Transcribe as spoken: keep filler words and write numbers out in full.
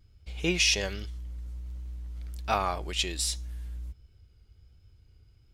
Haitian, uh, which is